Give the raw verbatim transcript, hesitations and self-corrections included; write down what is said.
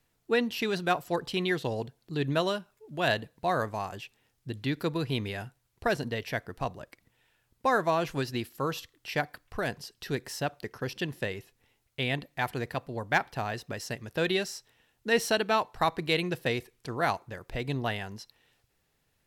When she was about fourteen years old, Ludmila wed Baravaj, the Duke of Bohemia, present-day Czech Republic. Baravaj was the first Czech prince to accept the Christian faith, and after the couple were baptized by Saint Methodius, they set about propagating the faith throughout their pagan lands.